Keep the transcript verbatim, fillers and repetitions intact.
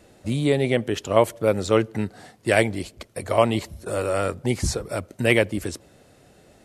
diejenigen bestraft werden sollten, die eigentlich gar nicht, äh, nichts äh, Negatives